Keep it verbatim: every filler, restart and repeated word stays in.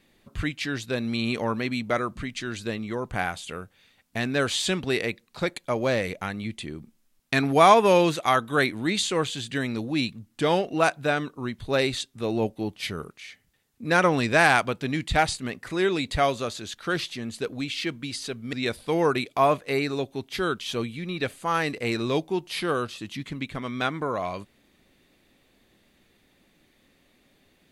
preachers than me, or maybe better preachers than your pastor, and they're simply a click away on YouTube. And while those are great resources during the week, don't let them replace the local church. Not only that, but the New Testament clearly tells us as Christians that we should be submitted to the authority of a local church. So you need to find a local church that you can become a member of.